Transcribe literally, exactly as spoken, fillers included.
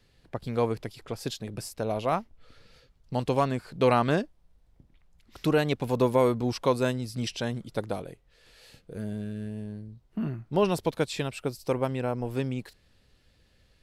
packingowych, takich klasycznych, bez stelaża, montowanych do ramy, które nie powodowałyby uszkodzeń, zniszczeń i tak dalej. Hmm. Można spotkać się na przykład z torbami ramowymi,